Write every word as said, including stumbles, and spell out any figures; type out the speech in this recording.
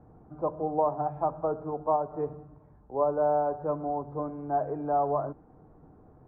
اتقوا الله حق تقاته ولا تموتن إلا وأنتم